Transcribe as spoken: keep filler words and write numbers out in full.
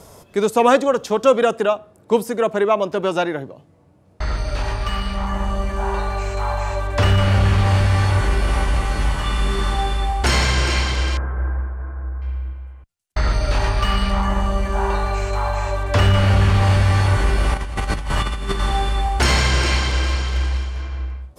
किंतु समय गोटे छोट विरतिर खूब शीघ्र फेरिबा मंतव्य जारी रहिबो।